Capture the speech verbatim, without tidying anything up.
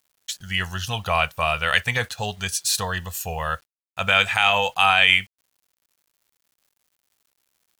the original Godfather. I think I've told this story before about how I